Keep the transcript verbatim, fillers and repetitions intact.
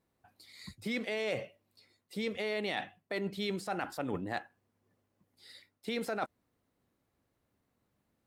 ทีม A ทีม A เนี่ยเป็นทีมสนับสนุนฮะทีมสนับ